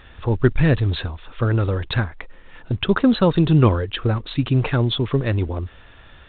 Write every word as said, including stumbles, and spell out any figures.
therefore prepared himself for another attack, and took himself into Norwich without seeking counsel from anyone.